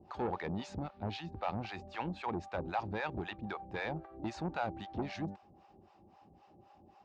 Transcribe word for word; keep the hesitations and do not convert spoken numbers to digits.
micro-organismes agissent par ingestion sur les stades larvaires de lépidoptère et sont à appliquer juste